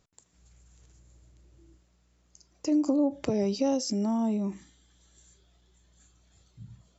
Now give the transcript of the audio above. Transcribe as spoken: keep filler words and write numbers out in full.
ты глупая я знаю